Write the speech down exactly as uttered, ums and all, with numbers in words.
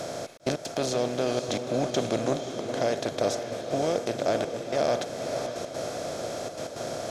Insbesondere die gute Benutzbarkeit der Tastatur in einem derart